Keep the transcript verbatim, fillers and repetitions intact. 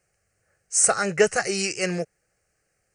Saan gata iyo in